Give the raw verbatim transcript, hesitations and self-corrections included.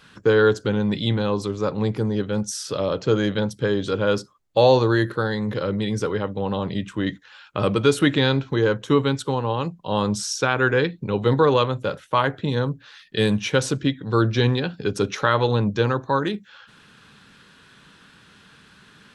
there. It's been in the emails. There's that link in the events uh, to the events page that has all the recurring uh, meetings that we have going on each week. Uh, but this weekend, we have two events going on. On Saturday, November eleventh at five p m in Chesapeake, Virginia. It's a travel and dinner party.